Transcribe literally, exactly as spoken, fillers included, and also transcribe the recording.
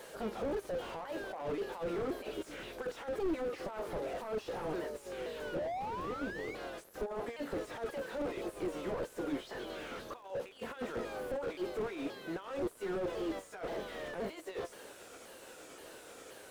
Compose some high-quality polyurethanes, protecting your truck from harsh elements. Scorpion Protective Coatings is your solution. Call eight hundred, four eight three, nine zero eight seven and visit